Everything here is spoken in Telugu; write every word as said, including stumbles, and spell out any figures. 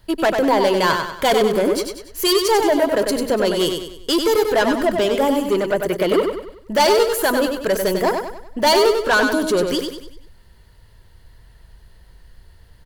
ఈ పట్టణాలైన కరీంగంజ్, సిరిచర్లలో ప్రచురితమయ్యే ఇతర ప్రముఖ బెంగాలీ దినపత్రికలు దైనిక్ సమయిక్ ప్రసంగ, దైనిక్ ప్రాంతోజ్యోతి,